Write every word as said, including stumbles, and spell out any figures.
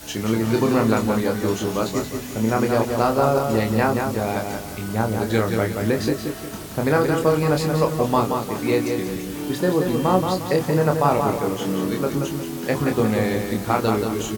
Si no le podemos hablar con ella de uso básquet, camminava ya optada, ya ignava, ya ignava, ya era un bailexe, camminava τέλος πάντων για να σύνολο ομάδας, γιατί έτσι πιστεύω ότι οι Mavs έχουν ένα πάρα πολύ καλό σύνολο δίπλα τους, έχουν τον Hardaway